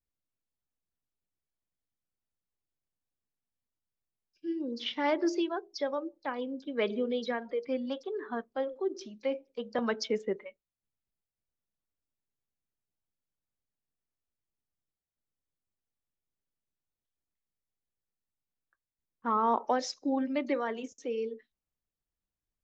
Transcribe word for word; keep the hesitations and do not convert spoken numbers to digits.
हम्म शायद उसी वक्त जब हम टाइम की वैल्यू नहीं जानते थे लेकिन हर पल को जीते एकदम अच्छे से थे। हाँ, और स्कूल में दिवाली सेल।